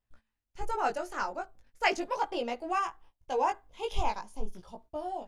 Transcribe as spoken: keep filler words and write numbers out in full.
ถ้าเจ้าบ่าวเจ้าสาวก็ใส่ชุดปกติไหมกูว่าแต่ว่าให้แขกอะใส่สีคอปเปอร์